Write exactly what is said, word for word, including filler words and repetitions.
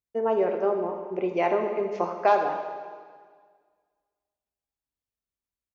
El mayordomo brillaron enfoscadas.